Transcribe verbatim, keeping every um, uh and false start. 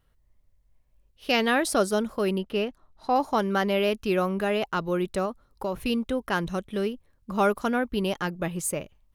সেনাৰ ছজন সৈনিকে সসন্মানেৰে তিৰংগাৰে আৱৰিত কফিনটো কান্ধত লৈ ঘৰখনৰ পিনে আগবাঢ়িছে